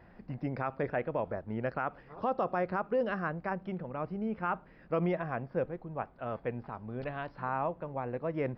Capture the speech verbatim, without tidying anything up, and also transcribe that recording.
จริงๆครับใครๆก็บอกแบบนี้นะครับข้อต่อไปครับเรื่องอาหารการกินของเราที่นี่ครับเรามีอาหารเสิร์ฟให้คุณหวัดเอ่อเป็นสามมื้อนะฮะเช้ากลางวันแล้วก็เย็น